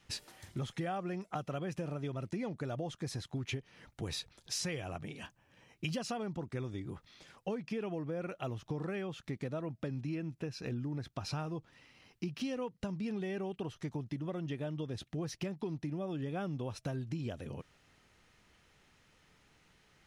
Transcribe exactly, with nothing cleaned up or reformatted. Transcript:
los que hablen a través de Radio Martí, aunque la voz que se escuche, pues, sea la mía. Y ya saben por qué lo digo. Hoy quiero volver a los correos que quedaron pendientes el lunes pasado y quiero también leer otros que continuaron llegando después, que han continuado llegando hasta el día de hoy.